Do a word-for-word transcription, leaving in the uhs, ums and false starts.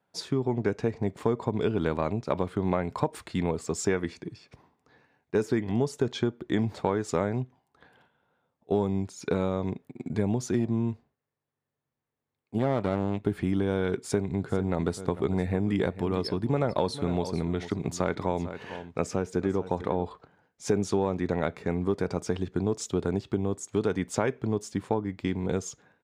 Ausführung der Technik vollkommen irrelevant, aber für mein Kopfkino ist das sehr wichtig. Deswegen muss der Chip im Toy sein und ähm, der muss eben ja dann Befehle senden können, am besten auf irgendeine Handy-App oder so, die man dann ausführen muss in einem bestimmten Zeitraum. Das heißt, der Dildo braucht auch Sensoren, die dann erkennen, wird er tatsächlich benutzt, wird er nicht benutzt, wird er die Zeit benutzt, die vorgegeben ist.